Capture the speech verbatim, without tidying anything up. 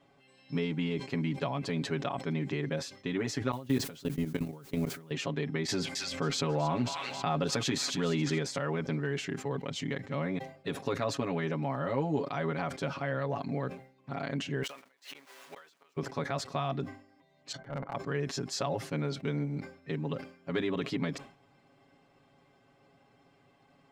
maybe it can be daunting to adopt a new database database technology, especially if you've been working with relational databases for so long. Uh, but it's actually really easy to get started with and very straightforward once you get going. If ClickHouse went away tomorrow, I would have to hire a lot more uh, engineers on my team. Whereas with ClickHouse Cloud, it kind of operates itself and has been able to. I've been able to keep my. T-